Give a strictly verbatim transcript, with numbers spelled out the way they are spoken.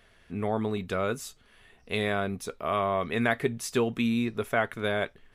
normally does. And um, and that could still be the fact that